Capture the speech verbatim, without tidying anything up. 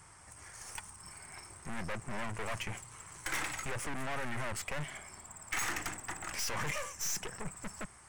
Alright, bud, I don't got you. You got food and water in your house, okay? Sorry, scared me.